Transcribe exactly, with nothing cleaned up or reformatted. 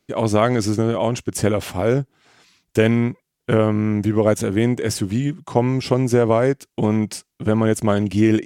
ich auch sagen, es ist auch ein spezieller Fall, denn ähm, wie bereits erwähnt, S U V kommen schon sehr weit und wenn man jetzt mal ein G L